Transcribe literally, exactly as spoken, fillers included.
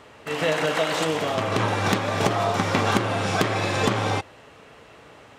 今天的战术呢？